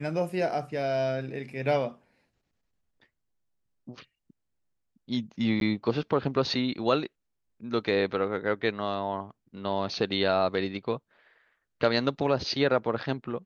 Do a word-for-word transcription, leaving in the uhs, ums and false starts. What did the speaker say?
Mirando hacia, hacia el, el que graba. Y, y cosas, por ejemplo, así, igual lo que, pero que creo que no, no sería verídico. Caminando por la sierra, por ejemplo,